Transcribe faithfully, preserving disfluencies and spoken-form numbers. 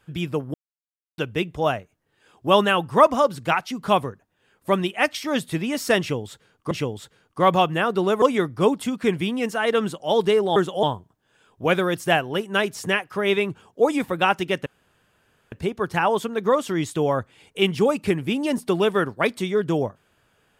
be the one, the big play. Well, now Grubhub's got you covered. From the extras to the essentials, Grubhub now delivers all your go-to convenience items all day long. Whether it's that late-night snack craving or you forgot to get the paper towels from the grocery store, enjoy convenience delivered right to your door.